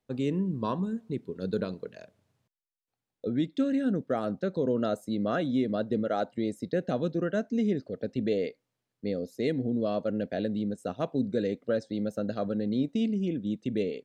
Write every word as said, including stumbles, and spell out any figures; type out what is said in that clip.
මගින් මම නිපුණ දොඩංගොඩ. වික්ටෝරියානු ප්‍රාන්ත කොරෝනා සීමා ඊයේ මධ්‍යම රාත්‍රියේ සිට තවදුරටත් ලිහිල් කොට තිබේ. මේ ඔස්සේ මුහුණු ආවරණ පැළඳීම සහ පුද්ගල එක් රැස්වීම සඳහා වන නීති ලිහිල් වී තිබේ.